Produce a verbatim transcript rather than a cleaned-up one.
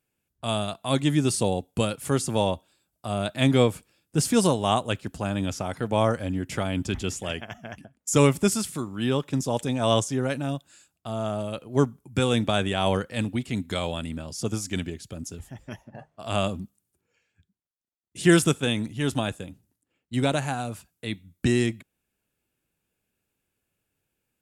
Uh, I'll give you the soul, but first of all, uh, Angov, this feels a lot like you're planning a soccer bar and you're trying to just like. So if this is for real consulting L L C right now, uh, we're billing by the hour and we can go on emails. So this is going to be expensive. um, here's the thing. Here's my thing. You got to have a big